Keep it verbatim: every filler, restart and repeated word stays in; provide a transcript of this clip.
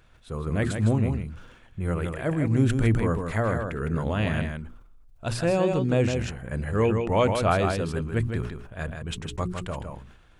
So the next morning, nearly every newspaper of character in the land assailed the measure and hurled broadsides of invective at Mister Buckstone,